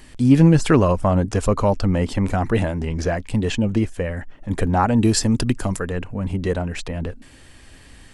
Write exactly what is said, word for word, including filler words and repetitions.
Even Mister Lowe found it difficult to make him comprehend the exact condition of the affair, and could not induce him to be comforted when he did understand it.